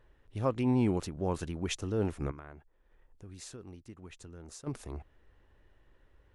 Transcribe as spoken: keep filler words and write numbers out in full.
He hardly knew what it was that he wished to learn from the man, though he certainly did wish to learn something.